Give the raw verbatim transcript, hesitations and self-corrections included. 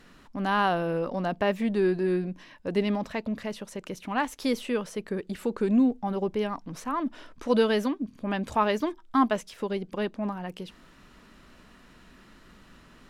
On n'a euh, on n'a pas vu de, de, d'éléments très concrets sur cette question-là. Ce qui est sûr, c'est qu'il faut que nous, en Européens, on s'arme pour deux raisons, pour même trois raisons. Un, parce qu'il faut ré- répondre à la question.